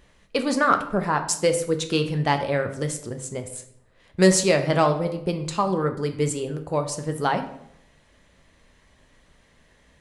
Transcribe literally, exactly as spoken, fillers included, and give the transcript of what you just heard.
It was not, perhaps, this which gave him that air of listlessness. Monsieur had already been tolerably busy in the course of his life.